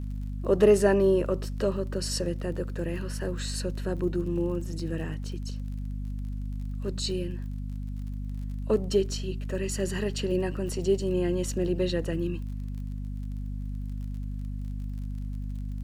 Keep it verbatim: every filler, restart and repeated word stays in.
odrezaní od tohoto sveta, do ktorého sa už sotva budú môcť vrátiť. Od žien, od detí, ktoré sa zhrčili na konci dediny a nesmeli bežať za nimi.